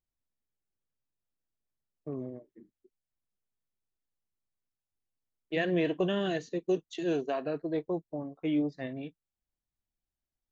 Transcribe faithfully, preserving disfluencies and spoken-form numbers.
हम्म। यार मेरे को ना ऐसे कुछ ज्यादा तो देखो फोन का यूज है नहीं।